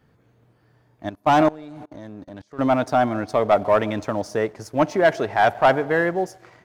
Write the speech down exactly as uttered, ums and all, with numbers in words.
And finally, in, in a short amount of time, I'm going to talk about guarding internal state, because once you actually have private variables,